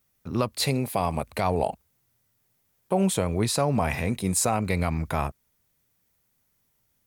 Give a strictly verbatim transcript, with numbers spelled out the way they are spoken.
粒氰化物膠囊，通常會收埋喺件衫嘅暗格。